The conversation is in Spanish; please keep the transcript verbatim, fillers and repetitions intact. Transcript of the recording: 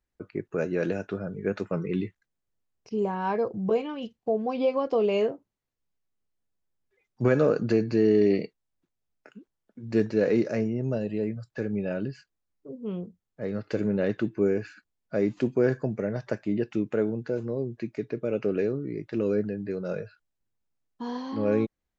para que puedas llevarles a tus amigos, a tu familia. Claro. Bueno, ¿y cómo llego a Toledo? Bueno, desde, desde ahí, ahí en Madrid hay unos terminales, Ujú. hay unos terminales, tú puedes, ahí tú puedes comprar las taquillas, tú preguntas, ¿no? Un tiquete para Toledo y ahí te lo venden de una vez. No Ah, hay,